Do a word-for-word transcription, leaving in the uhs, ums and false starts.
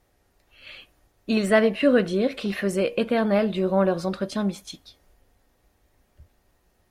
Ils avaient pu redire qu'ils faisaient éternels durant leurs entretiens mystiques.